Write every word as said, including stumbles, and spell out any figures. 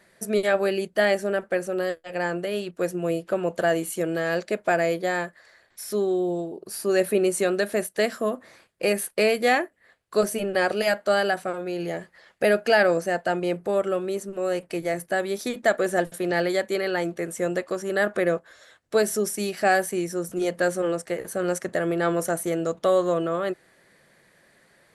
Mi abuelita es una persona grande y pues muy como tradicional, que para ella su, su definición de festejo es ella cocinarle a toda la familia. Pero claro, o sea, también por lo mismo de que ya está viejita, pues al final ella tiene la intención de cocinar, pero pues sus hijas y sus nietas son los que son las que terminamos haciendo todo, ¿no?